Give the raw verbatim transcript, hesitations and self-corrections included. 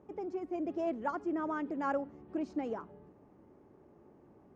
చేసేందుకే రాజీనామా అంటున్నారు కృష్ణయ్య.